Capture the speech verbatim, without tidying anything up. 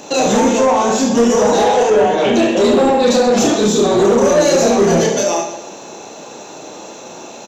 అంటే